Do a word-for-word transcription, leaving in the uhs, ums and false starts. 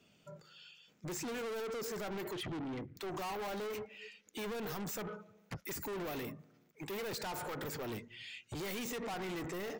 बिस्लरी वगैरह तो उसके सामने कुछ भी नहीं है। तो गांव वाले, इवन हम सब स्कूल वाले, ठीक है ना, स्टाफ क्वार्टर्स वाले, यही से पानी लेते हैं